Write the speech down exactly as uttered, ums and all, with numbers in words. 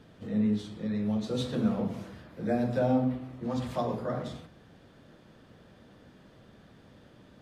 And, he's, and he wants us to know that um, he wants to follow Christ.